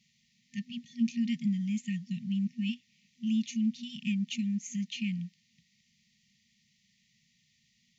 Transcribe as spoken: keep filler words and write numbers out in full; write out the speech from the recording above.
The people included in the list are Godwin Kueh, Lee Choon Kee, and Chong Tze Chien.